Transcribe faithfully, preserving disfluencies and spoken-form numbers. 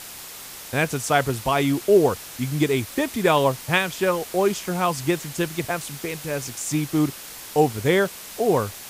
That's at Cypress Bayou. Or you can get a fifty dollar half-shell Oyster House gift certificate, have some fantastic seafood over there. Or